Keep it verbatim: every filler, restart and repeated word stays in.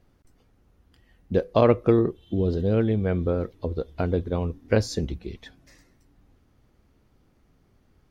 The Oracle was an early member of the Underground Press Syndicate.